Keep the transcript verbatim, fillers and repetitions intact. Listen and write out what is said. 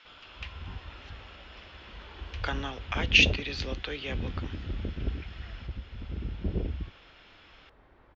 Канал А четыре, Золотое яблоко.